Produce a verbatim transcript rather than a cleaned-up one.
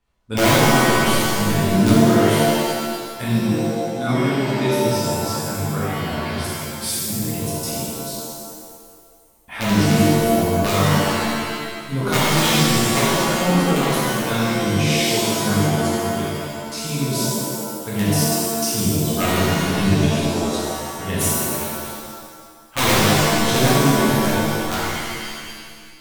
The number and number of businesses and brands significant teams has moved forward. You know, competition is done in short term teams against teams rather than individuals against